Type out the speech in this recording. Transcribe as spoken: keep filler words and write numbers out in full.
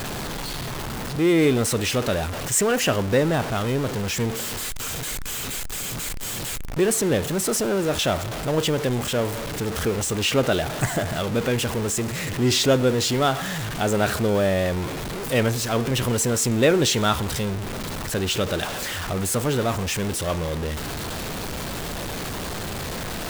בלי לנסות לשלוט עליה. תשימו לב שהרבה מהפעמים אתם נושמים בלי לשים לב, תנסו לשים לב לזה עכשיו. למרות שאם אתם עכשיו תתחילו לנסות לשלוט עליה. הרבה פעמים שאנחנו מנסים לשלוט בנשימה, אז אנחנו, הרבה פעמים שאנחנו מנסים לשים לב לנשימה, אנחנו מתחילים קצת לשלוט עליה. אבל בסופו של דבר אנחנו נושמים בצורה מאוד